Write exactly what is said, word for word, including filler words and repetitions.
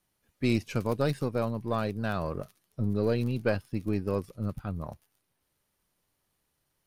Bydd trafodaeth o fewn y blaid nawr yn ngoleuni beth ddigwyddodd yn y panel.